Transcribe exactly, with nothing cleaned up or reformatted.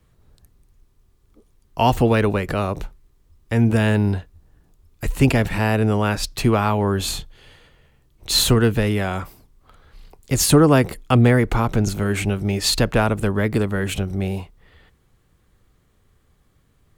awful way to wake up. And then I think I've had in the last two hours sort of a, uh, it's sort of like a Mary Poppins version of me stepped out of the regular version of me.